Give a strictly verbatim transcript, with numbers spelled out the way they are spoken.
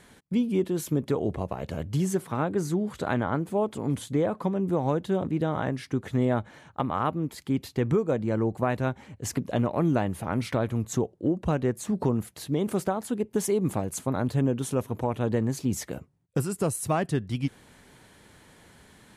Wie geht es mit der Oper weiter? Diese Frage sucht eine Antwort und der kommen wir heute wieder ein Stück näher. Am Abend geht der Bürgerdialog weiter. Es gibt eine Online-Veranstaltung zur Oper der Zukunft. Mehr Infos dazu gibt es ebenfalls von Antenne Düsseldorf-Reporter Dennis Lieske. Es ist das zweite Digi